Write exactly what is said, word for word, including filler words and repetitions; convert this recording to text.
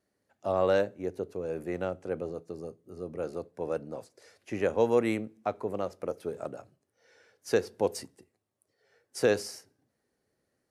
ale je to tvoje vina, treba za to zobrať zodpovednosť. Čiže hovorím, ako v nás pracuje Adam. Cez pocity, cez